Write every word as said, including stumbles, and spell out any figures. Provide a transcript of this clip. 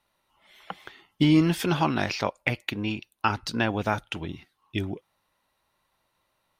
Un ffynhonnell o egni adnewyddiadwy yw